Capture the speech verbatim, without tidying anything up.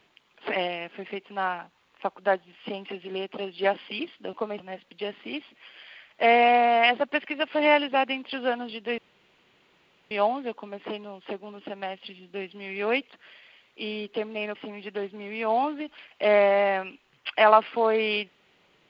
é, foi feito na Faculdade de Ciências e Letras de Assis, do começo da Unesp de Assis. É, essa pesquisa foi realizada entre os anos de dois mil e onze, eu comecei no segundo semestre de dois mil e oito e terminei no fim de dois mil e onze. É, ela foi